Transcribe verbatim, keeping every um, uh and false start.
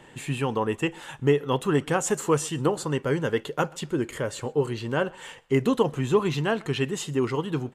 diffusion dans l'été, mais dans tous les cas, cette fois-ci, non, c'en est pas une, avec un petit peu de création originale, et d'autant plus originale que j'ai décidé aujourd'hui de vous